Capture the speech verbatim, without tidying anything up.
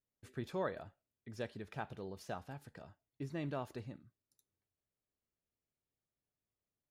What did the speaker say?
Pretoria, executive capital of South Africa, is named after him.